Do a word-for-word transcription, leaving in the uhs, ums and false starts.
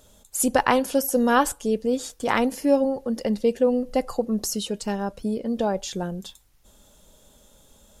Sie beeinflusste maßgeblich die Einführung und Entwicklung der Gruppenpsychotherapie in Deutschland.